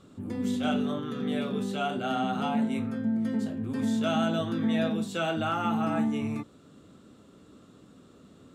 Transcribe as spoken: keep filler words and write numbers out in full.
Shalom Yerushalayim, Shalom Yerushalayim.